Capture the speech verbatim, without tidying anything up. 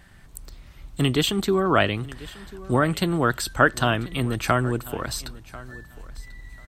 In addition to her writing, Warrington works part-time in the Charnwood Forest.